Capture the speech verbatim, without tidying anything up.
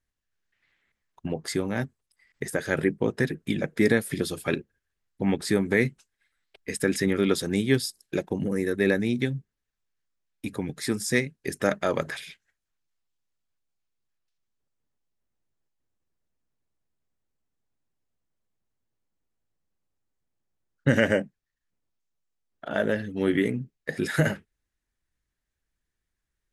Como opción A está Harry Potter y la Piedra Filosofal. Como opción B está El Señor de los Anillos, La Comunidad del Anillo. Y como opción C está Avatar. Ahora, muy bien. Es la